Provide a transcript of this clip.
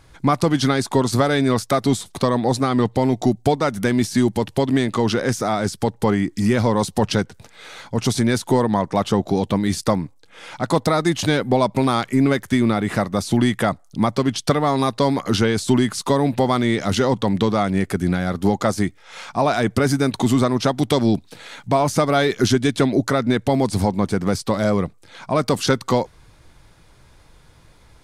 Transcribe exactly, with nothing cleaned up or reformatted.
Matovič najskôr zverejnil status, v ktorom oznámil ponuku podať demisiu pod podmienkou, že es a es podporí jeho rozpočet. O čosi neskôr mal tlačovku o tom istom. Ako tradične bola plná invektív na Richarda Sulíka. Matovič trval na tom, že je Sulík skorumpovaný a že o tom dodá niekedy na jar dôkazy. Ale aj prezidentku Zuzanu Čaputovú. Bál sa vraj, že deťom ukradne pomoc v hodnote dvesto eur. Ale to všetko